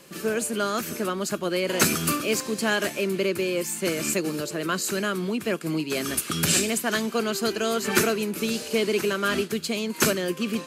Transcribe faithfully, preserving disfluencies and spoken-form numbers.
First Love, que vamos a poder escuchar en breves eh, segundos. Además suena muy pero que muy bien. También estarán con nosotros Robin Thicke, Kendrick Lamar y two Chainz con el Give It